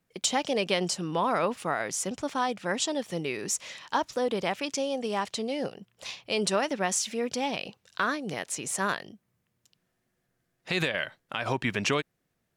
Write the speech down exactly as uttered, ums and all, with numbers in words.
Check in again tomorrow for our simplified version of the news, uploaded every day in the afternoon. Enjoy the rest of your day. I'm Nancy Sun. Hey there. I hope you've enjoyed